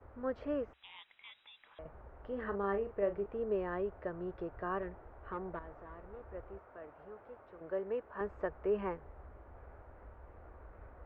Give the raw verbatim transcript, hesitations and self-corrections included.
मुझे कि हमारी प्रगति में आई कमी के कारण हम बाजार में प्रतिस्पर्धियों के चुंगल में फंस सकते हैं।